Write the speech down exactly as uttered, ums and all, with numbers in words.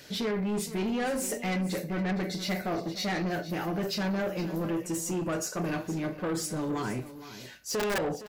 share these videos, and remember to check out the channel, the other channel, in order to see what's coming up in your personal life. So